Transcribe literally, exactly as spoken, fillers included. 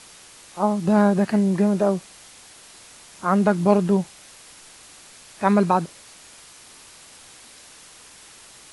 اه، ده ده كان جامد قوي. عندك برضو. تعمل بعد.